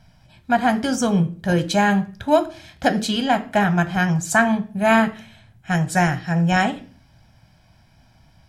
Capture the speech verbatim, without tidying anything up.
Mặt hàng tiêu dùng, thời trang, thuốc, thậm chí là cả mặt hàng xăng, ga, hàng giả, hàng nhái.